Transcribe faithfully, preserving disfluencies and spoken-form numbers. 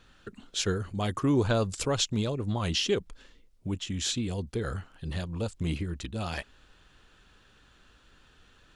Sir, my crew have thrust me out of my ship, which you see out there, and have left me here to die.